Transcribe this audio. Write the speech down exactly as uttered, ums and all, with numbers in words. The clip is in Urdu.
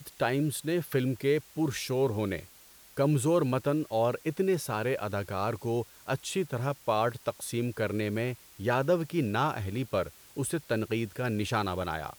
ٹائمز نے فلم کے پُرشور ہونے، کمزور متن اور اتنے سارے اداکار کو اچھی طرح پارٹ تقسیم کرنے میں یادو کی نااہلی پر اسے تنقید کا نشانہ بنایا۔